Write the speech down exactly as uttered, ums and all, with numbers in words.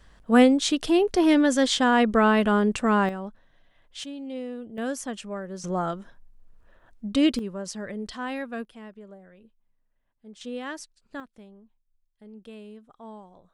When she came to him as a shy bride on trial, she knew no such word as love. Duty was her entire vocabulary, and she asked nothing and gave all.